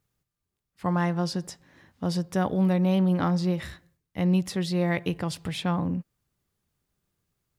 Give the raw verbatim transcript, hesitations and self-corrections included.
Voor mij was het, was het de onderneming aan zich en niet zozeer ik als persoon.